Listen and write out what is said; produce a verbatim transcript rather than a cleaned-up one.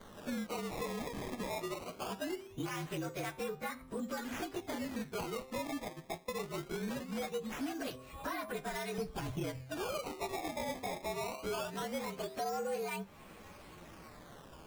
La angeloterapeuta puntualizó que tales rituales deben realizarse desde el primer día de diciembre para preparar el espacio. No, no, durante todo el año.